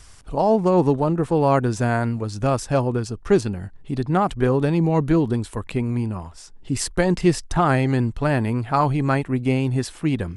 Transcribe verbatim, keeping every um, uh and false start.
Although the wonderful artisan was thus held as a prisoner, he did not build any more buildings for King Minos. He spent his time in planning how he might regain his freedom.